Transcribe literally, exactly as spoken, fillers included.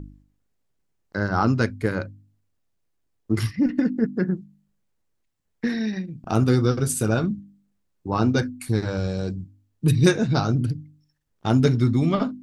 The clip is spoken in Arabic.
آه عندك آه، عندك دار السلام، وعندك آه، عندك عندك دودومة،